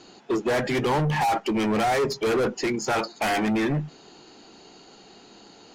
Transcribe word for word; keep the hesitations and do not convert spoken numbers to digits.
is that you don't have to memorize whether things are feminine